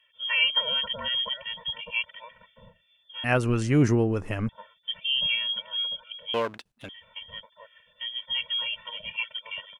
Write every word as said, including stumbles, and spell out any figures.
As was usual with him, absorbed and